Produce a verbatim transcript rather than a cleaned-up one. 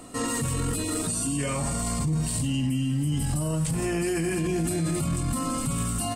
やっと君に会え